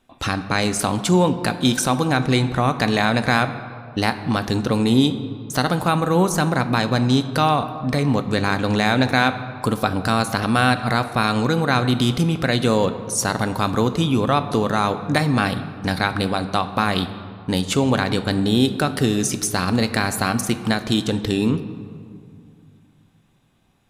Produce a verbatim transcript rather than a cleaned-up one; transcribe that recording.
ผ่านไปสองช่วงกับอีกสองผลงานเพลงเพราะกันแล้วนะครับและมาถึงตรงนี้สาระเป็นความรู้สำหรับบ่ายวันนี้ก็ได้หมดเวลาลงแล้วนะครับคุณผู้ฟังก็สามารถรับฟังเรื่องราวดีๆที่มีประโยชน์สาระเป็นความรู้ที่อยู่รอบตัวเราได้ใหม่นะครับในวันต่อไปในช่วงเวลาเดียวกันนี้ก็คือ สิบสามนาฬิกาสามสิบนาทีจนถึง